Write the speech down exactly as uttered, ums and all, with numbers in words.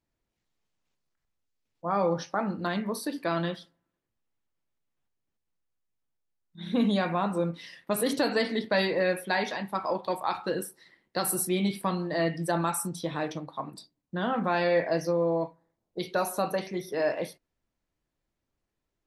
Wow, spannend. Nein, wusste ich gar nicht. Ja, Wahnsinn. Was ich tatsächlich bei äh, Fleisch einfach auch drauf achte, ist, dass es wenig von äh, dieser Massentierhaltung kommt. Ne? Weil, also, ich das tatsächlich äh, echt